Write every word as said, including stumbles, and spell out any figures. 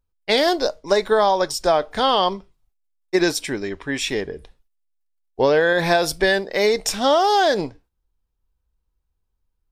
and Lakerholics dot com, it is truly appreciated. Well, there has been a ton